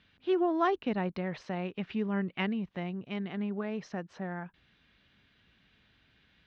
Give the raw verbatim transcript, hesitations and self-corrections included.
"He will like it, I dare say, if you learn anything in any way," said Sarah.